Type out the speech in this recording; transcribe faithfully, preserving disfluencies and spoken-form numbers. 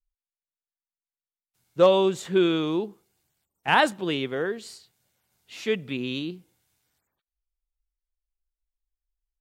Those who, as believers, should be